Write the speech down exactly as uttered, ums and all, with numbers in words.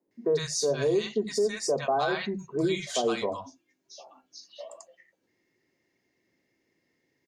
des Verhältnisses der beiden Briefschreiber.